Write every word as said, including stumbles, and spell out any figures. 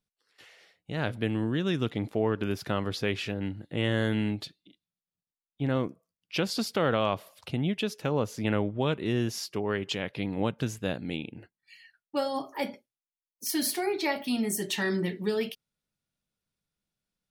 Yeah, I've been really looking forward to this conversation. And, you know, just to start off, can you just tell us, you know, what is storyjacking? What does that mean? Well, I, so storyjacking is a term that really